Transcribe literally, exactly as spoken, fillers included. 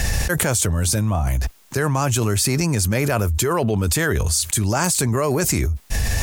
their customers in mind. Their modular seating is made out of durable materials to last and grow with you.